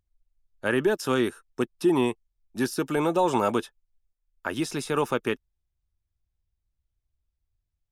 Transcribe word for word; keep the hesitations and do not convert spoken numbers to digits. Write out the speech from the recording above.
А ребят своих подтяни, дисциплина должна быть. А если Серов опять